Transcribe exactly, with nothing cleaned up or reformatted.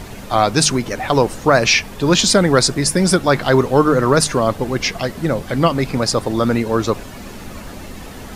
uh, this week at HelloFresh. Delicious sounding recipes, things that like I would order at a restaurant, but which I, you know, I'm not making myself a lemony orzo.